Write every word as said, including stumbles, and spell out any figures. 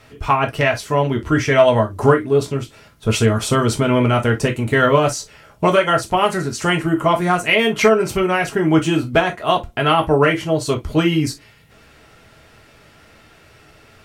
podcast from. We appreciate all of our great listeners, especially our servicemen and women out there taking care of us. I want to thank our sponsors at Strange Brew Coffee House and Churn and Spoon Ice Cream, which is back up and operational, so please